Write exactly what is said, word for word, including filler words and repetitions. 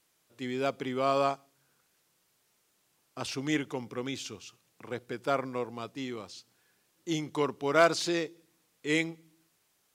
actividad privada, asumir compromisos, respetar normativas, incorporarse en